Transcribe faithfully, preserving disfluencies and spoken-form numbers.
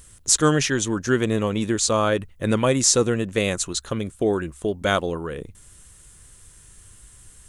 Skirmishers were driven in on either side, and the mighty Southern advance was coming forward in full battle array.